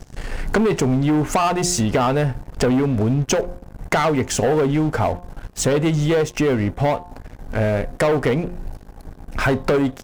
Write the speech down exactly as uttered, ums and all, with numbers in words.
咁你仲要花啲時間咧，就要滿足交易所嘅要求，寫啲 E S G 嘅 report， 誒、呃、究竟係對